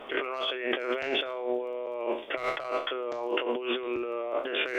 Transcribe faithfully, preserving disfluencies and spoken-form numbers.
Prima noastră de intervenție au tratat autobuzul despre